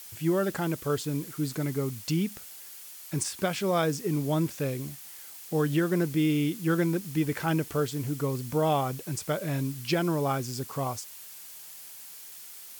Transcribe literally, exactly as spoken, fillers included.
If you are the kind of person who's going to go deep and specialize in one thing, or you're going to be you're going to be the kind of person who goes broad and spe- and generalizes across.